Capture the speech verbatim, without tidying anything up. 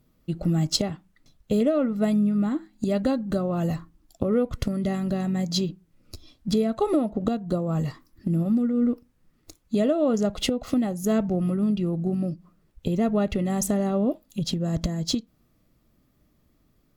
ku makya era oluvannyuma yagaggawala olw'okutundanga amagi. Gye yakoma okugaggawala n'omululu. Yalowooza ku ky'okufuna zaabu omulundi ogumu era bw'atyo n'asalawo ekibaata akitta.